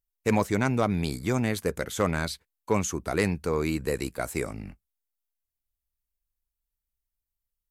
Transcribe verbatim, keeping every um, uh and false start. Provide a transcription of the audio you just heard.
emocionando a millones de personas con su talento y dedicación.